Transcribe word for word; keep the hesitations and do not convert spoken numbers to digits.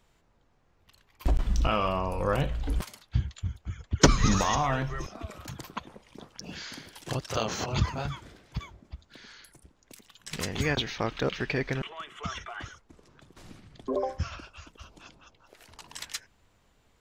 Alright. Bye. What the fuck, man? Yeah, you guys are fucked up for kicking it.